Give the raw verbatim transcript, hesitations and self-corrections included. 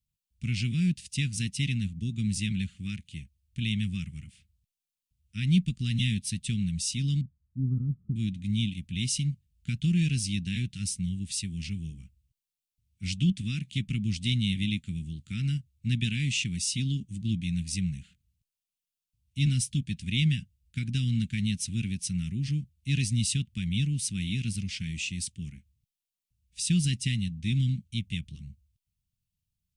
Проживают в тех затерянных Богом землях варки, племя варваров. Они поклоняются темным силам и выращивают гниль и плесень, которые разъедают основу всего живого. Ждут варки пробуждения великого вулкана, набирающего силу в глубинах земных. И наступит время, когда он наконец вырвется наружу и разнесет по миру свои разрушающие споры. Все затянет дымом и пеплом.